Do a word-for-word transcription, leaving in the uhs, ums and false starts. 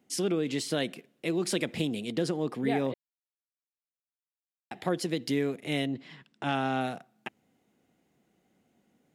It's literally just like, it looks like a painting. It doesn't look real. Yeah. Parts of it do. And, uh,